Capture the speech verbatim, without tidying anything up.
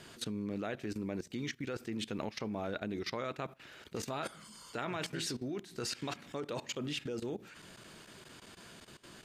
zum Leidwesen meines Gegenspielers, den ich dann auch schon mal eine gescheuert habe. Das war damals nicht so gut, das macht man heute auch schon nicht mehr so.